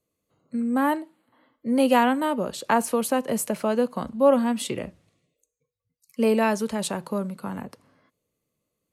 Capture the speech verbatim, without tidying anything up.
من نگران نباش. از فرصت استفاده کن. برو همشیره. لیلا از او تشکر می کند.